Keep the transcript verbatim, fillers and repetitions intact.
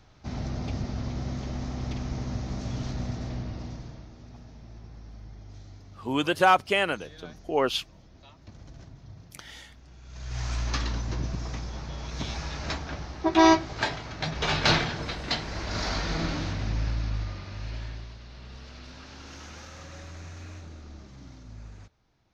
Who are the top candidates? Of course,